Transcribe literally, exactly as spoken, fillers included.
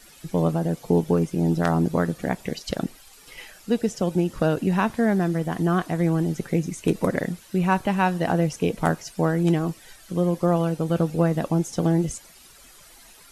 full of other cool Boiseans are on the board of directors too. Lucas told me, quote, "You have to remember that not everyone is a crazy skateboarder. We have to have the other skate parks for, you know, the little girl or the little boy that wants to learn to